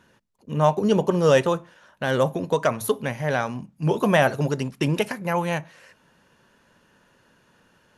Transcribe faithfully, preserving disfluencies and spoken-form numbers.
Nó cũng như một con người thôi, là nó cũng có cảm xúc này, hay là mỗi con mèo lại có một cái tính tính cách khác nhau nha.